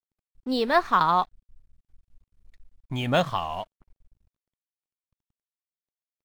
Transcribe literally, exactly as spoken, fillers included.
你们好。你们好。